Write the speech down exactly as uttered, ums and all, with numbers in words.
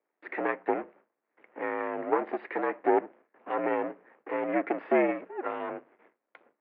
It's connecting, and once it's connected, I'm in, and you can see um,